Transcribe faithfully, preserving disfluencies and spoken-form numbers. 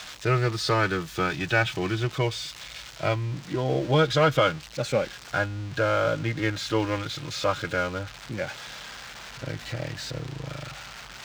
Then on the other side of uh, your dashboard is, of course, um, your works iPhone. That's right. And uh, neatly installed on its little sucker down there. Yeah. Okay, so uh,